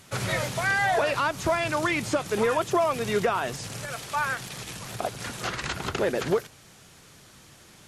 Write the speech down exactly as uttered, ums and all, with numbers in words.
Wait, I'm trying to read something here. What's wrong with you guys? Uh, wait a minute. We're